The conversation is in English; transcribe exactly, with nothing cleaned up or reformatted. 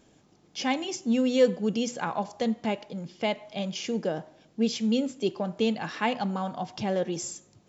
Chinese New Year goodies are often packed in fat and sugar, which means they contain a high amount of calories